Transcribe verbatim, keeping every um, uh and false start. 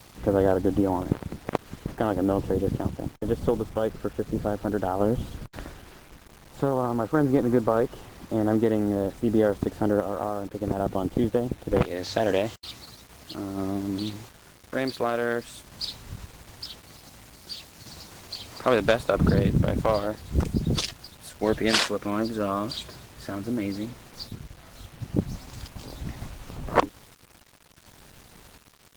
because I got a good deal on it. It's kind of like a military discount thing. I just sold this bike for fifty-five hundred dollars. So uh, my friend's getting a good bike, and I'm getting a C B R six hundred R R and picking that up on Tuesday. Today is Saturday. Um, frame sliders. Probably the best upgrade by far. Scorpion slip-on exhaust. Sounds amazing.